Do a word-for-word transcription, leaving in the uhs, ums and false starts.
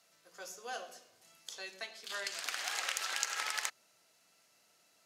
across the world. So thank you very much.